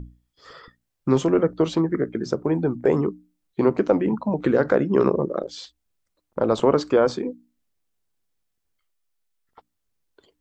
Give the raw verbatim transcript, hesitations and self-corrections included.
No solo el actor significa que le está poniendo empeño, sino que también como que le da cariño, ¿no? A las, a las obras que hace.